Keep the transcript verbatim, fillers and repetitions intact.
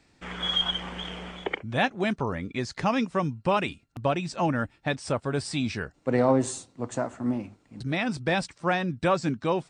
That whimpering is coming from Buddy. Buddy's owner had suffered a seizure. But he always looks out for me. The man's best friend doesn't go